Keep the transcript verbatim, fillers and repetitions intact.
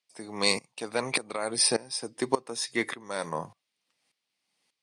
στιγμή και δεν κεντράρισε σε τίποτα συγκεκριμένο.